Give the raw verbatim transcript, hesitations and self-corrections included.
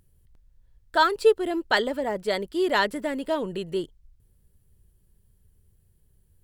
కాంచీపురం పల్లవ రాజ్యానికి రాజధానిగా ఉండింది.